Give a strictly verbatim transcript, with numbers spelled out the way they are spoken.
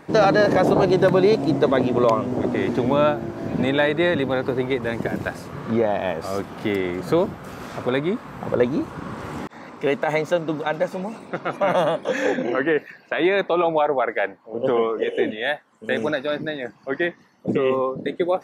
Kita ada customer kita beli, kita bagi peluang. Okey, cuma nilai dia lima ratus ringgit dan ke atas. Yes. Okey. So, apa lagi? Apa lagi? Kereta Hanson tunggu anda semua. Okey, saya tolong war-warkan untuk kereta ni eh. Saya hmm. pun nak join sebenarnya. Okey. So, thank you bos.